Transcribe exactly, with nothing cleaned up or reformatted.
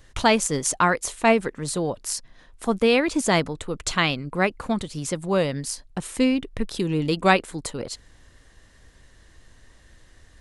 places are its favourite resorts, for there it is able to obtain great quantities of worms, a food peculiarly grateful to it.